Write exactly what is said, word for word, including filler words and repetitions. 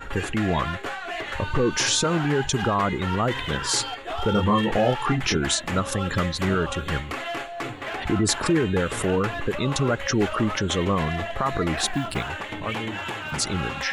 fifty-one. Approach so near to God in likeness that among all creatures nothing comes nearer to him. It is clear, therefore, that intellectual creatures alone, properly speaking, are made in God's image.